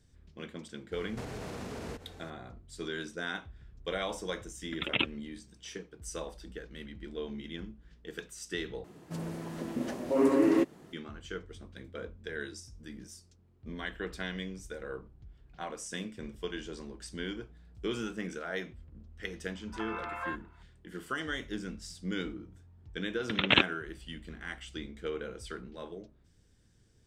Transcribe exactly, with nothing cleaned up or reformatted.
when it comes to encoding. Uh, so there's that. But I also like to see if I can use the chip itself to get maybe below medium if it's stable. You on a chip or something, but there's these micro timings that are out of sync and the footage doesn't look smooth. Those are the things that I pay attention to. Like if your if your frame rate isn't smooth, then it doesn't matter if you can actually encode at a certain level.